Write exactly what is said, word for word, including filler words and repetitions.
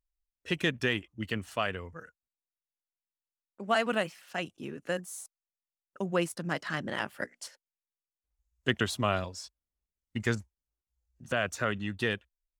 Pick a date. We can fight over it. Why would I fight you? That's a waste of my time and effort. Victor smiles. Because that's how you get